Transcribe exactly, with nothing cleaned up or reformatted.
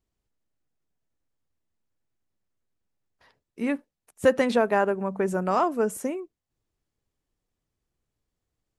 E você tem jogado alguma coisa nova, assim?